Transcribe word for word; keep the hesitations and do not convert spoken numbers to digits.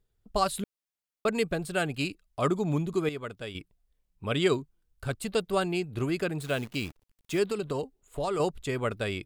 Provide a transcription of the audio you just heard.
పాస్లు పవర్ని పెంచడానికి అడుగు ముందుకు వేయబడతాయి మరియు ఖచ్చితత్వాన్ని ధృవీకరించడానికి చేతులతో ఫాలో అప్ చేయబడతాయి.